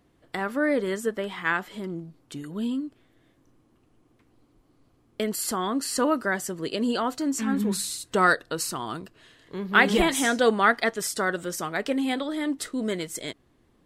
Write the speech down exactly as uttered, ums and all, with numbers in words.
whatever it is that they have him doing in songs so aggressively, and he oftentimes mm-hmm. will start a song. Mm-hmm. I can't yes. handle Mark at the start of the song. I can handle him two minutes in.